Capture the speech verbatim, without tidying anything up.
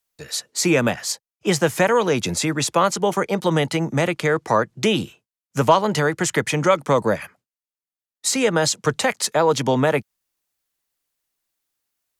C M S, is the federal agency responsible for implementing Medicare Part D, the Voluntary Prescription Drug Program. C M S protects eligible Medicare